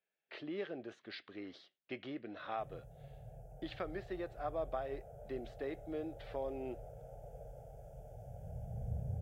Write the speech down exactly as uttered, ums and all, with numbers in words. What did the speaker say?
klärendes Gespräch gegeben habe. Ich vermisse jetzt aber bei dem Statement von